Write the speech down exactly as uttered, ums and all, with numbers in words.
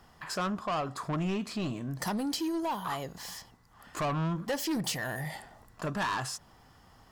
PAX Unplugged twenty eighteen. Coming to you live from the future, the past.